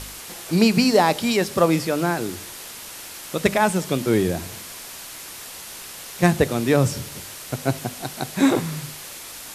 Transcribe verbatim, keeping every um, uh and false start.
Mi vida aquí es provisional. No te cases con tu vida. Quédate con Dios.